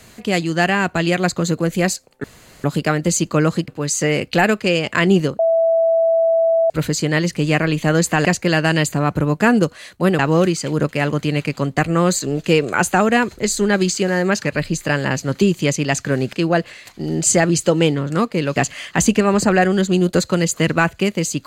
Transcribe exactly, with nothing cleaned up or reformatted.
que ayudara a paliar las consecuencias, lógicamente psicológicas. Pues eh, claro que han ido profesionales que ya ha realizado esta labor que la Dana estaba provocando. Bueno, labor y seguro que algo tiene que contarnos, que hasta ahora es una visión además que registran las noticias y las crónicas, que igual se ha visto menos, ¿no?, que lo que has. Así que vamos a hablar unos minutos con Esther Vázquez, de psicóloga.